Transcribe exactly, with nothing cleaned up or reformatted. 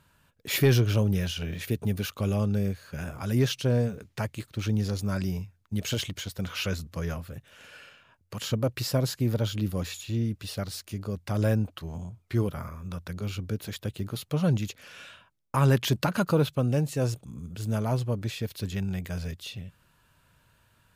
świeżych żołnierzy, świetnie wyszkolonych, ale jeszcze takich, którzy nie zaznali, nie przeszli przez ten chrzest bojowy. Potrzeba pisarskiej wrażliwości i pisarskiego talentu, pióra do tego, żeby coś takiego sporządzić. Ale czy taka korespondencja znalazłaby się w codziennej gazecie?